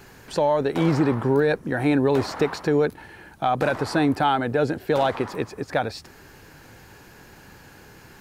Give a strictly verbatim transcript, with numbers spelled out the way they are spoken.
are. They're easy to grip. Your hand really sticks to it, uh, but at the same time, it doesn't feel like it's it's it's got a